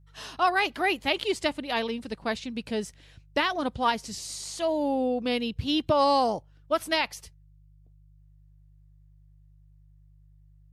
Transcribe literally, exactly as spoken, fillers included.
All right, great. Thank you, Stephanie Eileen, for the question, because that one applies to so many people. What's next?